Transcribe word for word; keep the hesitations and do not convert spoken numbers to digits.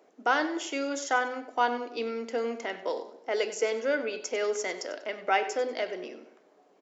Ban Siew San Kuan Im Tng Temple, Alexandra Retail Centre and Brighton Avenue